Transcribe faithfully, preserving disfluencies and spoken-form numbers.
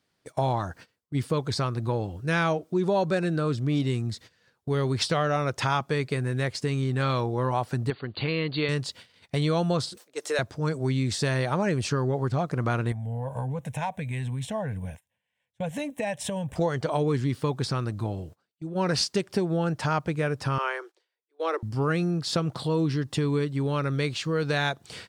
are. We focus on the goal. Now, we've all been in those meetings where we start on a topic and the next thing you know, we're off in different tangents. And you almost get to that point where you say, I'm not even sure what we're talking about anymore or what the topic is we started with. So I think that's so important to always refocus on the goal. You want to stick to one topic at a time. You want to bring some closure to it. You want to make sure that